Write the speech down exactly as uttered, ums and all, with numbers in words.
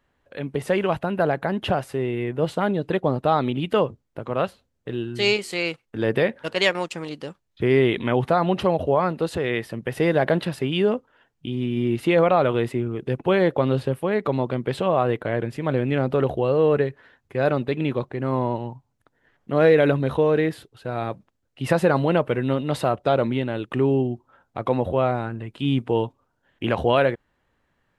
Empecé a ir bastante a la cancha hace dos años, tres, cuando estaba Milito, ¿te acordás? El, Sí, sí, el D T. lo quería mucho, Milito. Sí, me gustaba mucho cómo jugaba, entonces empecé a ir a la cancha seguido. Y sí, es verdad lo que decís. Después, cuando se fue, como que empezó a decaer. Encima le vendieron a todos los jugadores, quedaron técnicos que no, no eran los mejores. O sea, quizás eran buenos, pero no, no se adaptaron bien al club, a cómo juega el equipo y los jugadores.